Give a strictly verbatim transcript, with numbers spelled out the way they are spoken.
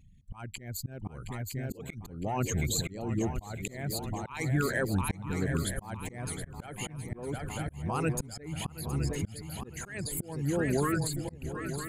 Podcast Network. Podcast looking to launch and scale your podcast. I Hear Everything delivers podcast production, monetization, monetization to transform your words.